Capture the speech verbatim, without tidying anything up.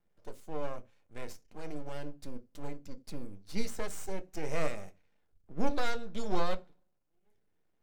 four, verse twenty-one to twenty-two. Jesus said to her, "Woman, do what?